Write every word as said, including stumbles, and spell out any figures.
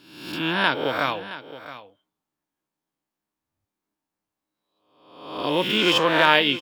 ว้าวเอารถพี่ไปชนยายอีก